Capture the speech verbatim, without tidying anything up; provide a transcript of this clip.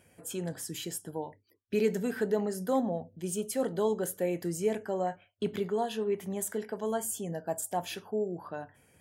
их существо. Перед выходом из дому визитер долго стоит у зеркала и приглаживает несколько волосинок, отставших у уха.